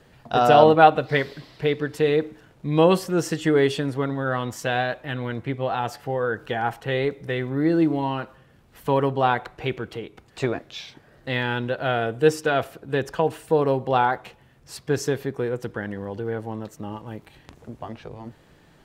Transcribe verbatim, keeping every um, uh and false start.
It's um, all about the paper, paper tape. Most of the situations when we're on set and when people ask for gaff tape, they really want photo black paper tape. Two inch. And uh, this stuff, that's called photo black specifically. That's a brand new roll. Do we have one that's not like? A bunch of them.